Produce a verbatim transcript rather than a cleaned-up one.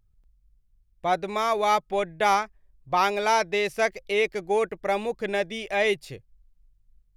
पद्मा वा पोड्डा बाङ्ग्लादेशक एक गोट प्रमुख नदी अछि।